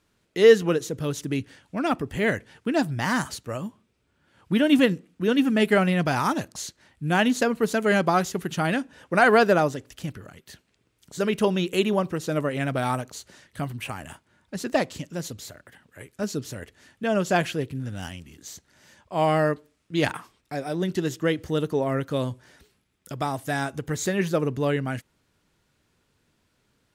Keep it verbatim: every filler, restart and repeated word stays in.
is what it's supposed to be, we're not prepared. We don't have masks, bro. We don't even we don't even make our own antibiotics. ninety-seven percent of our antibiotics come from China. When I read that, I was like, that can't be right. Somebody told me eighty-one percent of our antibiotics come from China. I said, that can't, that's absurd, right? That's absurd. No, no, it's actually like in the nineties. Our, yeah, I, I linked to this great political article about that. The percentages of it will blow your mind.